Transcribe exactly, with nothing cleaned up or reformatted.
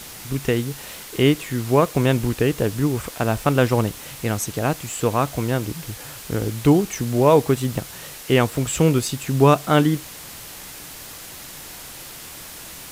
bouteilles et tu vois combien de bouteilles tu as bu au, à la fin de la journée. Et dans ces cas-là, tu sauras combien de, de, euh, d'eau tu bois au quotidien. Et en fonction de si tu bois un litre